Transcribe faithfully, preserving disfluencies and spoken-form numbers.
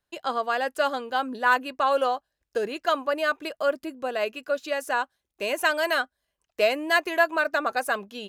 अहवालाचो हंगाम लागीं पावलो तरी कंपनी आपली अर्थीक भलायकी कशी आसा तें सांगना तेन्ना तिडक मारता म्हाका सामकी.